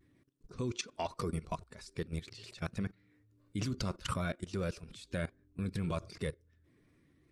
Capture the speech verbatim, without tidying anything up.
Coach Okoгийн podcast гэж нэрлэж байгаа тийм ээ. Илүү тодорхой, илүү ойлгомжтой өнөөдрийн бодол гээд